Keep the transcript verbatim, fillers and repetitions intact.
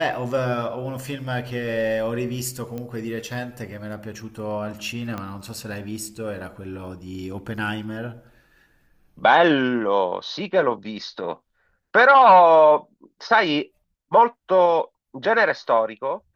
Beh, ho, ho un film che ho rivisto comunque di recente che mi era piaciuto al cinema, non so se l'hai visto, era quello di Oppenheimer. Bello, sì che l'ho visto, però, sai, molto genere storico.